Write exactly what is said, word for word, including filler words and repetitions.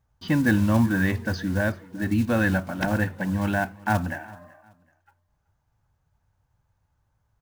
El origen del nombre de esta ciudad deriva de la palabra española abra.